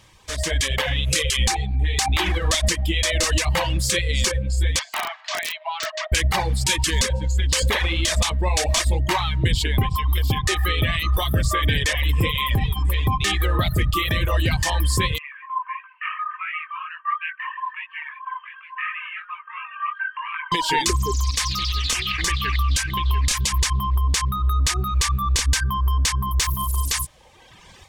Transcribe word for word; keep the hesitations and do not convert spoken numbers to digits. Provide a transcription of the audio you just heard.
Said it ain't hitting, hitting. Either I could get it or you're home sitting. Stop playing modern, but they cold stitching. Steady as I roll, hustle, grind, mission. If it ain't progress, then it ain't hitting. Either I could get it or you're home sitting. Mission. Mission. Mission.